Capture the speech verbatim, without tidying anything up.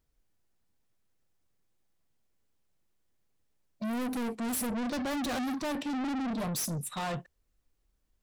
Evet, evet, neyse burada bence anahtar kelime bulacağım sınıf. Harika.